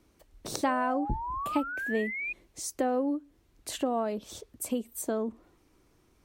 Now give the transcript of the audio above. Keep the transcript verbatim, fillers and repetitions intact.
Llaw, cegddu, stow, troell, teitl.